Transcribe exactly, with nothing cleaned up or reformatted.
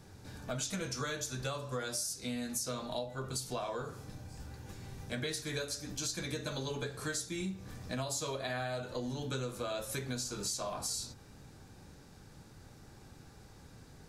I'm just going to dredge the dove breasts in some all-purpose flour, and basically that's just going to get them a little bit crispy and also add a little bit of uh, thickness to the sauce.